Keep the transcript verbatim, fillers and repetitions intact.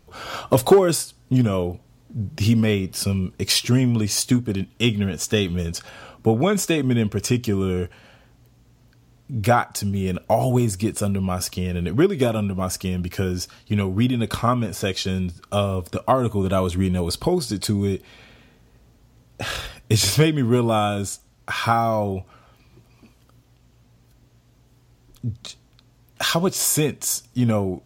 Of course, you know, he made some extremely stupid and ignorant statements, but one statement in particular got to me and always gets under my skin. And it really got under my skin because, you know, reading the comment section of the article that I was reading that was posted to it, it just made me realize how how much sense, you know,